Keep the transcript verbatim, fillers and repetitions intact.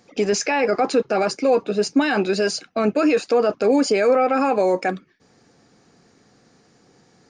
Rääkides käega katsutavast lootusest majanduses, on põhjust oodata uusi eurorahavooge.